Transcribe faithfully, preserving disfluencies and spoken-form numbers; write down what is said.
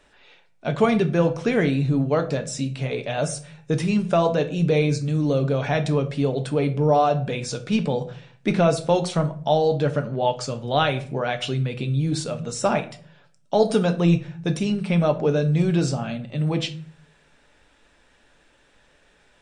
According to Bill Cleary, who worked at C K S, the team felt that eBay's new logo had to appeal to a broad base of people because folks from all different walks of life were actually making use of the site. Ultimately, the team came up with a new design in which